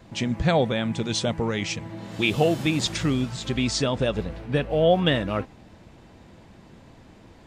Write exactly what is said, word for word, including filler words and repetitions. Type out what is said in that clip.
which impel them to the separation. We hold these truths to be self-evident, that all men are